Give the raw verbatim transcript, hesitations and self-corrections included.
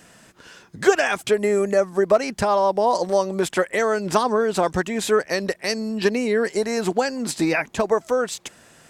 Good afternoon, everybody. Talaba, along with Mister Aaron Zommers, our producer and engineer. It is Wednesday, October first,